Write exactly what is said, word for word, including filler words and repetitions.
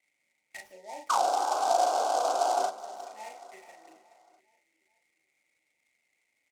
As a writer, you subscribe differently.